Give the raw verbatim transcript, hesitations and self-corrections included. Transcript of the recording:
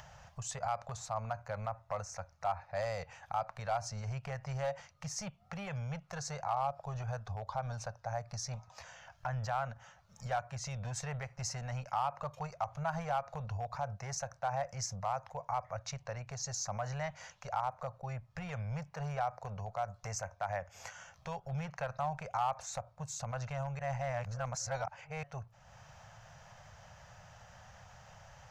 उससे आपको सामना करना पड़ सकता है। आपकी राशि यही कहती है किसी प्रिय मित्र से आपको जो है धोखा मिल सकता है, किसी अनजान या किसी दूसरे व्यक्ति से नहीं, आपका कोई अपना ही आपको धोखा दे सकता है। इस बात को आप अच्छी तरीके से समझ लें कि आपका कोई प्रिय मित्र ही आपको धोखा दे सकता है। तो उम्मीद करता हूं कि आप सब कुछ समझ गए होंगे हैं। तो